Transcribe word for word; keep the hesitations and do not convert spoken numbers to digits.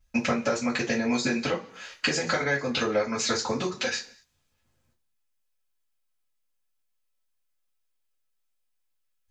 un fantasma que tenemos dentro que se encarga de controlar nuestras conductas.